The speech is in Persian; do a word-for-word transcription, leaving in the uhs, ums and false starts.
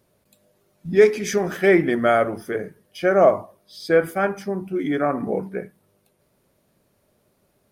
یکیشون خیلی معروفه. چرا؟ صرفاً چون تو ایران مرده